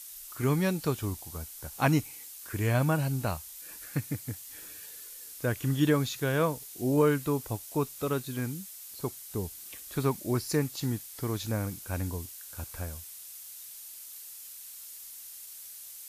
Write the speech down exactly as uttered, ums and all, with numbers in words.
그러면 더 좋을 것 같다. 아니, 그래야만 한다. 자, 김기령 씨가요. 오월도 벚꽃 떨어지는 속도 초속 오 센티미터로 지나가는 것 같아요.